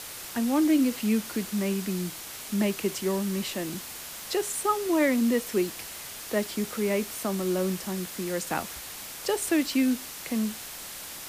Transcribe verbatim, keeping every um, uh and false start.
I'm wondering if you could maybe make it your mission, just somewhere in this week, that you create some alone time for yourself, just so that you can